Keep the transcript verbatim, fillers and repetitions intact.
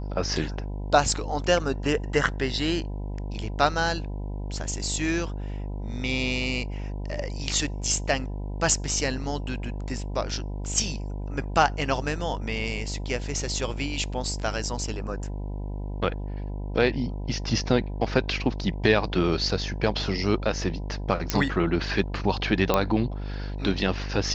Assez vite. Parce qu'en termes d'R P G, il est pas mal, ça c'est sûr, mais euh, il se distingue pas spécialement de... de, de bah, je, si, mais pas énormément, mais ce qui a fait sa survie, je pense que t'as raison, c'est les mods. Ouais. Ouais, il, il se distingue. En fait, je trouve qu'il perd de sa superbe ce jeu assez vite. Par exemple, oui. le fait de pouvoir tuer des dragons mmh. devient facile.